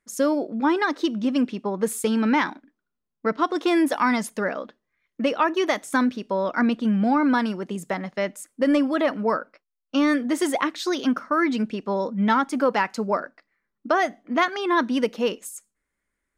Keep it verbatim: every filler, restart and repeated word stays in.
So why not keep giving people the same amount? Republicans aren't as thrilled. They argue that some people are making more money with these benefits than they would at work, and this is actually encouraging people not to go back to work. But that may not be the case.